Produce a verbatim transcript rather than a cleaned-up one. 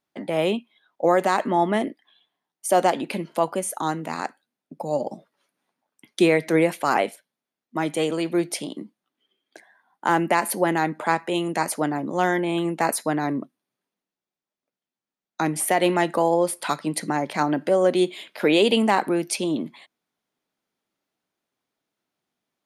day or that moment so that you can focus on that goal. Gear three to five, my daily routine. Um, that's when I'm prepping. That's when I'm learning. That's when I'm I'm setting my goals, talking to my accountability, creating that routine.